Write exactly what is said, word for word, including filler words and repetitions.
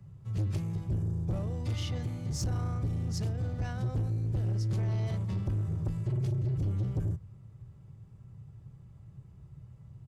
Ocean songs around the spread.